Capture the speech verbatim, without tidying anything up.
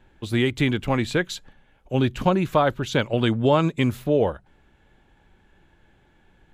The eighteen to twenty-six, only twenty-five percent, only one in four.